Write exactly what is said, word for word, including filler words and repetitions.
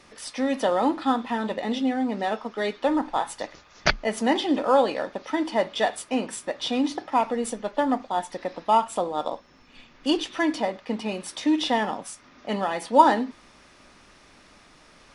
extrudes our own compound of engineering and medical-grade thermoplastic. As mentioned earlier, the printhead jets inks that change the properties of the thermoplastic at the voxel level. Each printhead contains two channels. In rise one,